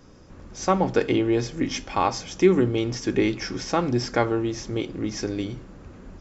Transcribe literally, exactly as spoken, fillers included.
some of the area's rich past still remains today through some discoveries made recently